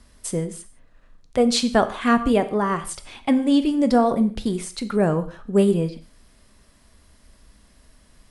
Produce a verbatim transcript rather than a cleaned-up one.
Then she felt happy at last, and leaving the doll in peace to grow, waited